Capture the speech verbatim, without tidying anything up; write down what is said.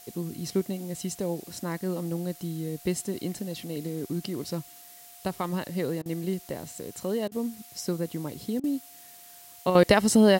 i slutningen af sidste år snakkede om nogle af de bedste internationale udgivelser, der fremhævede jeg nemlig deres tredje album, So That You Might Hear Me. Og derfor så havde jeg